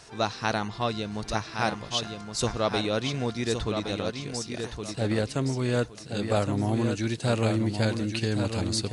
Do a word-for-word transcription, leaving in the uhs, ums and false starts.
و حرم‌های مطهر باشند. سهراب یاری مدیر تولید رادیو. طبیعتا ما باید برنامه‌هامون رو جوری طراحی می‌کردیم که متناسب